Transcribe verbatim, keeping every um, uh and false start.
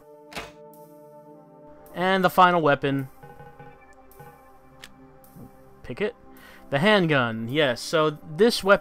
And the final weapon. Pick it. The handgun. Yes, so this weapon